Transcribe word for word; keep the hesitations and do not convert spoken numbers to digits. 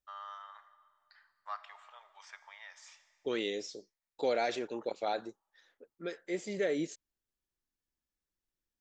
Ah, Vaca e o Frango, você conhece? Conheço. Coragem com Covarde. Mas esses daí